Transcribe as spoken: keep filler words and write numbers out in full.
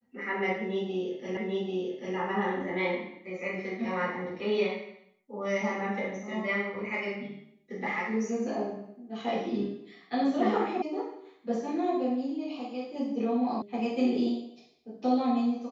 محمد هنيدي هنيدي اللي عملها من زمان زي صعيدي في الجامعة الأمريكية وهمام في اه، أمستردام والحاجات دي بتضحكني. لذيذة قوي، ده حقيقي. انا صراحة مم. بحب كده، بس انا بميل للحاجات الدراما او الحاجات اللي ايه بتطلع مني